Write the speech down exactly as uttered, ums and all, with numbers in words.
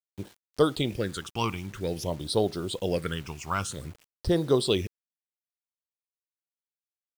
thirteen planes exploding, twelve zombie soldiers, eleven angels wrestling, ten ghostly